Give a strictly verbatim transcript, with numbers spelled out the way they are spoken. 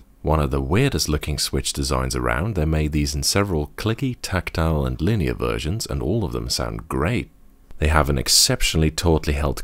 One of the weirdest looking Switch designs around, they made these in several clicky, tactile and linear versions, and all of them sound great. They have an exceptionally tautly held